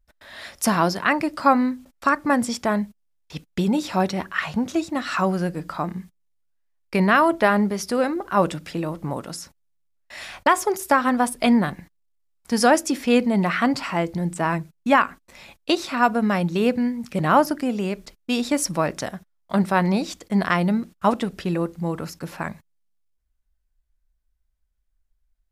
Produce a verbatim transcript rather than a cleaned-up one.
Zu Hause angekommen, fragt man sich dann, wie bin ich heute eigentlich nach Hause gekommen? Genau dann bist du im Autopilot-Modus. Lass uns daran was ändern. Du sollst die Fäden in der Hand halten und sagen, ja, ich habe mein Leben genauso gelebt, wie ich es wollte und war nicht in einem Autopilot-Modus gefangen.